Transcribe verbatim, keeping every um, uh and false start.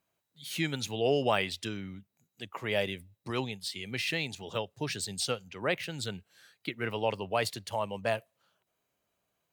humans will always do the creative brilliance here. Machines will help push us in certain directions and get rid of a lot of the wasted time on that